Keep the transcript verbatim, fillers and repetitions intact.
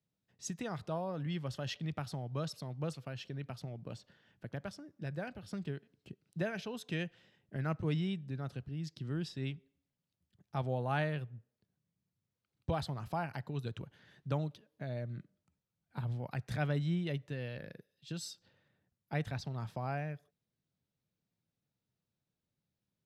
Si t'es en retard, lui, il va se faire chicaner par son boss, puis son boss va se faire chicaner par son boss. Fait que la personne, la dernière personne que, que dernière chose qu'un employé d'une entreprise qui veut, c'est avoir l'air pas à son affaire à cause de toi. Donc, euh, avoir, être travailler, être euh, juste être à son affaire,